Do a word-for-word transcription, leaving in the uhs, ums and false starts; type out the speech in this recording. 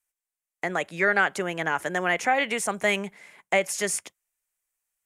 and like you're not doing enough. And then when I try to do something, it's just